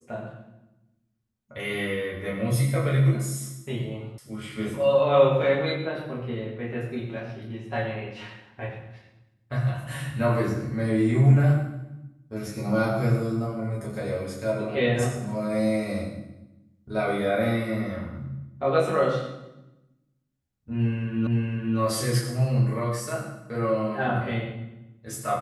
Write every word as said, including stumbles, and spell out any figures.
Tal. Eh, ¿de música, películas? Sí. Uy, pues, O, o fue Whiplash porque pues es Whiplash y está bien hecha. Bueno, no, pues me vi una, pero es que no me acuerdo el nombre, me tocaría ¿y buscarla. qué Es era? como de la vida de... August Rush. mm, no sé, es como un rockstar, pero Ah, ok. está